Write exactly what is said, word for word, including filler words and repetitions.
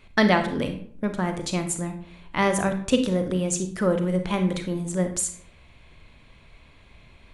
"Undoubtedly," replied the Chancellor, as articulately as he could with a pen between his lips.